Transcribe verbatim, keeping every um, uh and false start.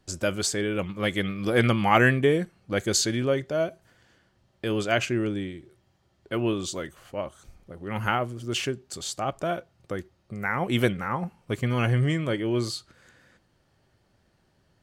devastated. Um, like in in the modern day, like a city like that, it was actually really, it was like fuck. Like we don't have the shit to stop that. Like now, even now, like you know what I mean. Like it was.